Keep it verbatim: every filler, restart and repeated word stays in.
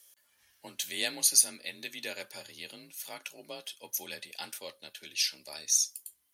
Und wer muss es am Ende wieder reparieren, fragt Robert, obwohl er die Antwort natürlich schon weiß.